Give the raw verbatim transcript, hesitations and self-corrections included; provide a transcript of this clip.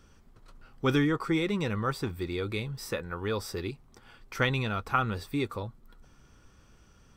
Whether you're creating an immersive video game set in a real city, training an autonomous vehicle,